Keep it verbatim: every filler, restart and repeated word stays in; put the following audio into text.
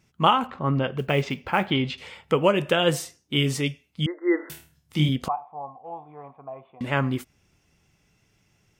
mark on the, the basic package. But what it does is it, you give the platform all your information, how many